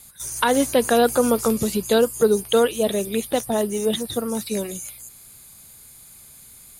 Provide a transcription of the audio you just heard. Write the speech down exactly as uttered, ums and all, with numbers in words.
Ha destacado como compositor, productor y arreglista para diversas formaciones.